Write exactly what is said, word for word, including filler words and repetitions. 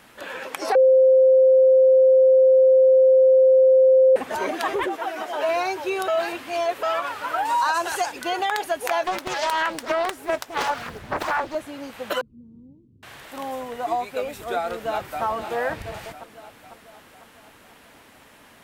Thank you. Um, dinners at seven p m Those that have massages, you need to go through the office or through the counter.